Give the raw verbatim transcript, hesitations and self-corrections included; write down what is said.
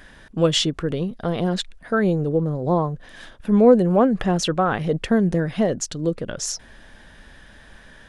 Was she pretty? I asked, hurrying the woman along, for more than one passer-by had turned their heads to look at us.